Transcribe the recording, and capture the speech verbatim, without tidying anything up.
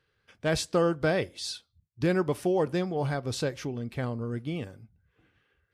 That's third base. Dinner before, then we'll have a sexual encounter again.